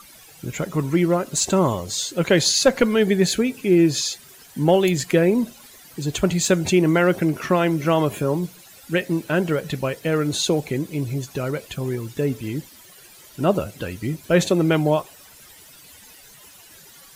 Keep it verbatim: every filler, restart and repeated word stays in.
The track called Rewrite the Stars. Okay, second movie this week is Molly's Game. It's a twenty seventeen American crime drama film written and directed by Aaron Sorkin in his directorial debut. Another debut, based on the memoir